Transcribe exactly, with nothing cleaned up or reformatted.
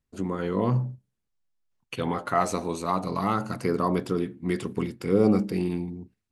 maior, que é uma casa rosada lá, Catedral Metro- Metropolitana, tem